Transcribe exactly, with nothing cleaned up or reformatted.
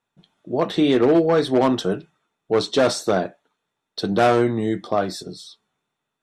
What he had always wanted was just that: to know new places.